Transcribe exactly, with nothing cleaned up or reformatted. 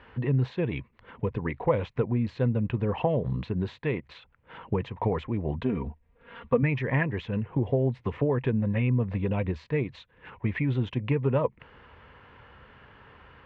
in the city with the request that we send them to their homes in the States, which of course we will do. But Major Anderson, who holds the fort in the name of the United States, refuses to give it up.